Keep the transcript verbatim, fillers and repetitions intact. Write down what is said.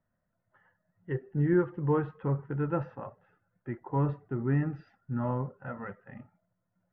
It knew of the boy's talk with the desert, because the winds know everything.